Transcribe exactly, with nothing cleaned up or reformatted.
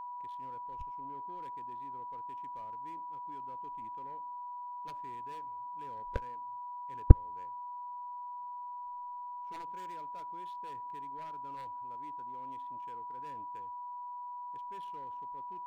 che il Signore ha posto sul mio cuore e che desidero parteciparvi, a cui ho dato titolo La fede, le opere e le prove. Sono tre realtà queste che riguardano la vita di ogni sincero credente e spesso, soprattutto